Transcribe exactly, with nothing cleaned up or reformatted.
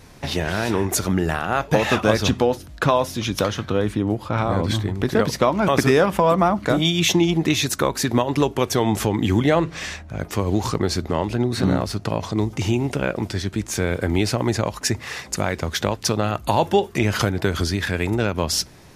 Ja, in unserem Leben. Oder der also, Podcast ist jetzt auch schon drei, vier Wochen her. Ja, das stimmt. Bitte ja. etwas gegangen? Also, bei dir vor allem auch, gell? Einschneidend ist jetzt gerade die Mandeloperation von Julian. Er hat vor einer Woche müssen die Mandeln rausnehmen, mhm. also die Rachen und die Hinteren. Und das war ein bisschen eine mühsame Sache gewesen. Zwei Tage stationär. Aber ihr könnt euch sicher erinnern, was